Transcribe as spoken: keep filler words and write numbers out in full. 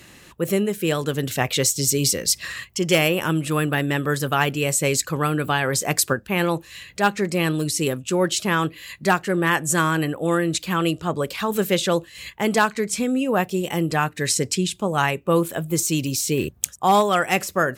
within the field of infectious diseases. Today, I'm joined by members of I D S A's coronavirus expert panel, Doctor Dan Lucy of Georgetown, Doctor Matt Zahn, an Orange County public health official, and Doctor Tim Uecke and Doctor Satish Pillai, both of the C D C. All are experts